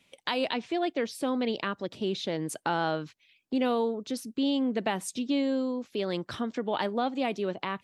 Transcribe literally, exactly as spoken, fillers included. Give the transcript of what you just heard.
I, I feel like there's so many applications of, you know, just being the best you, feeling comfortable. I love the idea with act